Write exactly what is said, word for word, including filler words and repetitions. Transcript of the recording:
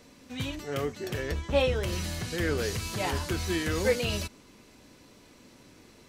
Me? Okay. Haley. Haley. Yeah. Nice to see you. Brittany.